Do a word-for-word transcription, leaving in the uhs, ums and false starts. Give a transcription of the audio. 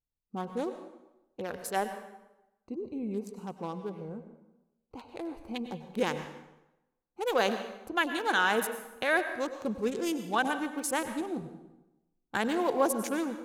Marco, Eric said, didn't you used to have longer hair? The hair thing again. Anyway, to my human eyes, Eric looked completely one hundred percent human. I knew it wasn't true.